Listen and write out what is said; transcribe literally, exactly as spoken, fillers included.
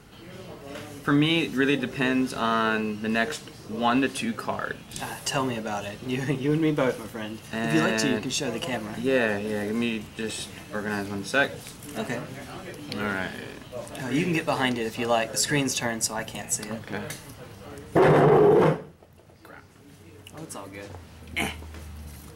For me, it really depends on the next one to two cards. Ah, tell me about it. You, you and me both, my friend. And if you like to, you can show the camera. Yeah, yeah. Let me just organize one sec. Okay. All right. Oh, you can get behind it if you like. The screen's turned, so I can't see it. Okay. Crap. Oh, it's all good. Eh.